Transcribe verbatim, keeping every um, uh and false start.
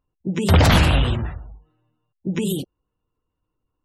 became, be.